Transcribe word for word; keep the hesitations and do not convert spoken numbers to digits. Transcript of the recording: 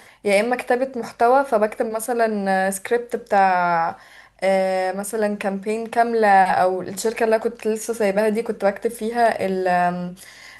يا اما كتابة محتوى، فبكتب مثلا سكريبت بتاع آه، مثلا كامبين كاملة، او الشركة اللي أنا كنت لسه سايباها دي كنت بكتب فيها